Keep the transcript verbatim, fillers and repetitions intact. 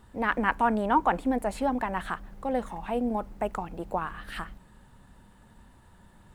ณณตอนนี้เนาะก่อนที่มันจะเชื่อมกันนะคะก็เลยขอให้งดไปก่อนดีกว่าค่ะ